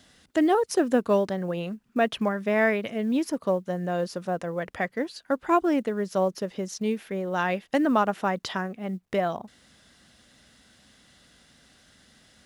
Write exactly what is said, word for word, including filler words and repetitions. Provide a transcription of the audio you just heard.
The notes of the golden wing, much more varied and musical than those of other woodpeckers, are probably the results of his new free life and the modified tongue and bill.